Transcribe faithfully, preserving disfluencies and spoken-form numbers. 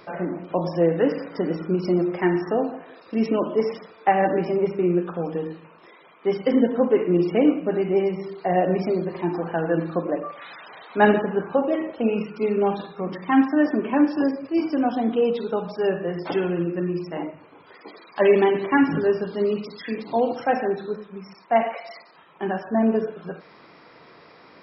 Observers to this meeting of Council, please note this uh, meeting is being recorded. This isn't a public meeting, but it is a meeting of the Council held in public. Members of the public, please do not approach councillors, and councillors, please do not engage with observers during the meeting. I remind councillors of the need to treat all present with respect and as members of the